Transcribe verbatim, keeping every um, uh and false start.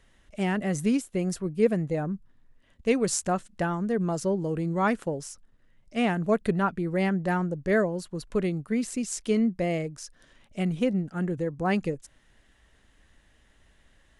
And as these things were given them, they were stuffed down their muzzle-loading rifles, and what could not be rammed down the barrels was put in greasy skin bags and hidden under their blankets.